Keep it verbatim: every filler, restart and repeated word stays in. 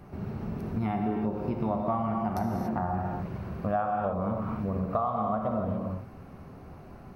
เนี่ยดูตรงที่ตัวกล้องมันสามารถหมุนตามเวลาผมหมุนกล้องมันก็จะหมุน